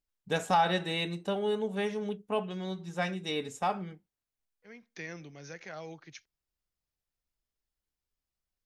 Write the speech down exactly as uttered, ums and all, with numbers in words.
dessa área dele, então eu não vejo muito problema no design dele, sabe? Eu entendo, mas é que é algo que, tipo,